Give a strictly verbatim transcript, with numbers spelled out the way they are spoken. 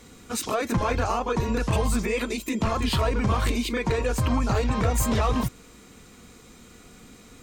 Das Breite bei der Arbeit in der Pause, während ich den Party schreibe, mache ich mehr Geld als du in einem ganzen Jahr. Du